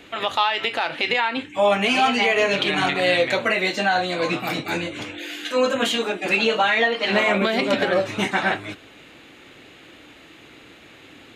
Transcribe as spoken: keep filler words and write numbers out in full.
वखा इहदे घर इहदे आनी ओ नहीं आंदी जेड़े कि ना कपड़े बेचने वाली वदी मानी तू तो मशहूर कर वीडियो बाण ला भी तेरे मैं किधर